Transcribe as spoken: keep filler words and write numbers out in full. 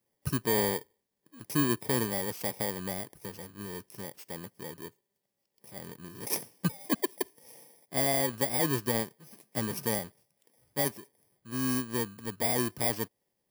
people, two recording artists I've had met, because I really can't stand up with silent music. And the others don't understand. That's the, the, the body positive